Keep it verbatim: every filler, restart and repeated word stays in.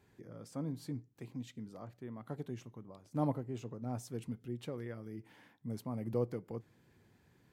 S onim svim tehničkim zahtjevima, kako je to išlo kod vas? Znamo kako je išlo kod nas, već smo pričali, ali imali smo anegdote o pot...